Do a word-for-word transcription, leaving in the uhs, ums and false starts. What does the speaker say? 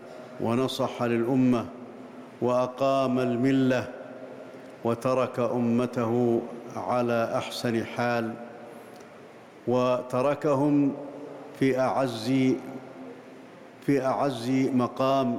ونصح للأمة وأقام الملة وترك أمته على أحسن حال، وتركهم في أعز في أعز مقام